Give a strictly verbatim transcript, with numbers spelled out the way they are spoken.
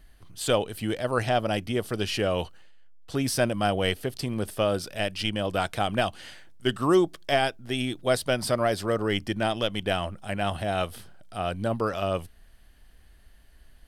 So if you ever have an idea for the show, please send it my way, fifteen with fuzz at gmail dot com. Now, the group at the West Bend Sunrise Rotary did not let me down. I now have a number of